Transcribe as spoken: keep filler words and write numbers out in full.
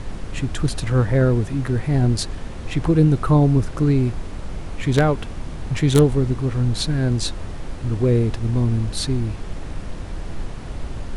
She twisted her hair with eager hands. She put in the comb with glee. She's out, and she's over the glittering sands, and away to the moaning sea.